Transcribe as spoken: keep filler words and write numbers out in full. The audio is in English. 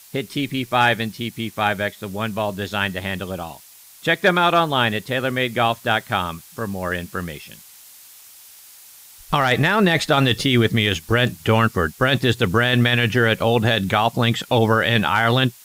Hit T P five and T P five X, the one ball designed to handle it all. Check them out online at taylor made golf dot com for more information. All right, now next on the tee with me is Brent Dornford. Brent is the brand manager at Old Head Golf Links over in Ireland.